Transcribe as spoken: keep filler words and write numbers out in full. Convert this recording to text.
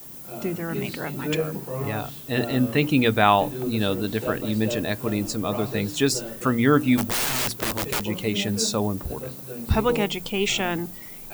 through the remainder of my term. Yeah, and, and thinking about, you know, the different, you mentioned equity and some other things, just from your view, why is public education so important? Public education